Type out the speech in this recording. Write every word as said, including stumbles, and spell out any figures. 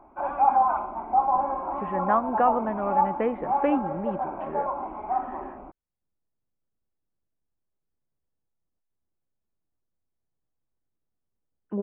就是 non-government organization 非营利组织。